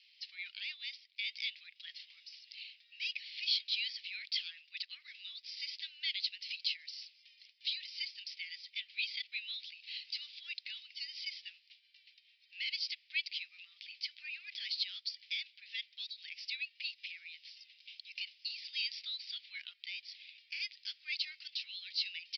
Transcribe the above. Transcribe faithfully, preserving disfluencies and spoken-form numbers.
for your iOS and Android platforms. Make efficient use of your time with our remote system management features. View the system status and reset remotely to avoid going to the system. Manage the print queue remotely to prioritize jobs and prevent bottlenecks during peak periods. You can easily install software updates and upgrade your controller to maintain